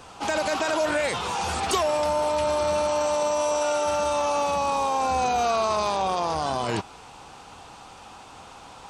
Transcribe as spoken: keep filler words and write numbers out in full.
Cántalo, cántalo, Borré. ¡Gol!